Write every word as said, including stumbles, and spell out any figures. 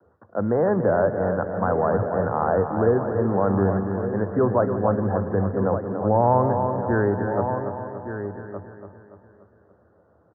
Amanda and my wife and I live in London, and it feels like London has been in a long period of